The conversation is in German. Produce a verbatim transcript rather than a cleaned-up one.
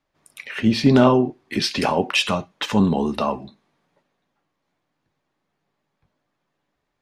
Chișinău ist die Hauptstadt von Moldau.